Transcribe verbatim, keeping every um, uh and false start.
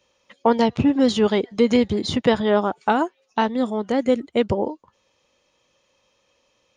On a pu mesurer des débits supérieurs à à Miranda del Ebro.